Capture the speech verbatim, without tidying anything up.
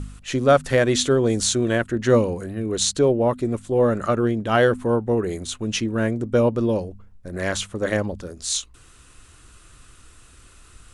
She left Hattie Sterling soon after Joe, and he was still walking the floor and uttering dire forebodings when she rang the bell below and asked for the Hamiltons.